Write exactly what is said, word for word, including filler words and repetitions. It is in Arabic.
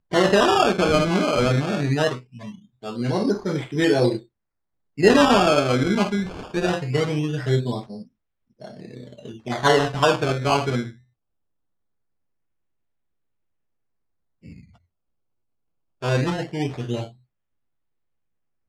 ثلاثة الموضوع لسه مش كبير أوي. ليه ما ليه ما في كده في الدوري الإنجليزي خليته مثلا؟ يعني كان حاجة أنت حابب ترجعه تاني. فليه هتكون كده؟